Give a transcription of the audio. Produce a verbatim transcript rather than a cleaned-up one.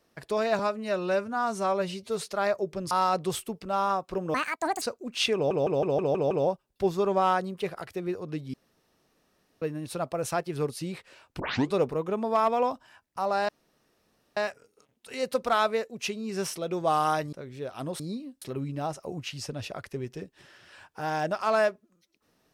Tak to je hlavně levná záležitost, která je open a dostupná pro mnoho. A tohle se učilo lo, lo, lo, lo, lo, lo, pozorováním těch aktivit od lidí. Na něco na padesáti vzorcích, to doprogramovávalo, ale je to právě učení ze sledování. Takže ano, sledují nás a učí se naše aktivity. No ale